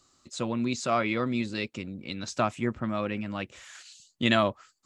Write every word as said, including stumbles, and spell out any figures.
So when we saw your music and, and the stuff you're promoting and like, you know,